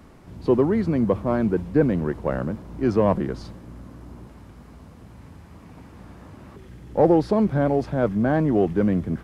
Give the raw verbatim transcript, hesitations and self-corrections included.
So the reasoning behind the dimming requirement is obvious. Although some panels have manual dimming control,